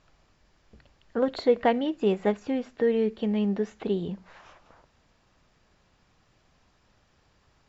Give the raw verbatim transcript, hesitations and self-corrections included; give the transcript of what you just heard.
лучшие комедии за всю историю киноиндустрии